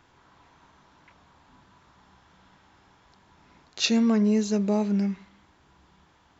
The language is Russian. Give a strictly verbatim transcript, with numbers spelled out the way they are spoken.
чем они забавны